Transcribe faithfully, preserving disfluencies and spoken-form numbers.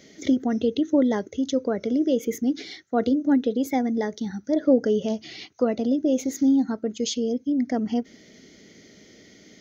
Three point eighty four lakh थी, जो quarterly basis में fourteen point eighty seven lakh यहाँ पर हो गई है। क्वार्टरली बेसिस में यहाँ पर जो शेयर की इनकम है